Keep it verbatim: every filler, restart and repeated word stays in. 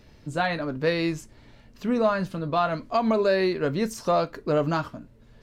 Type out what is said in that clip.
Zayin Amud Beis, three lines from the bottom. Amar le Rav Yitzchak le Rav Nachman.